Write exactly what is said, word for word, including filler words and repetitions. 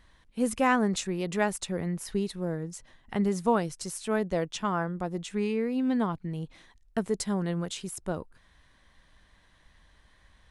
His gallantry addressed her in sweet words, and his voice destroyed their charm by the dreary monotony of the tone in which he spoke.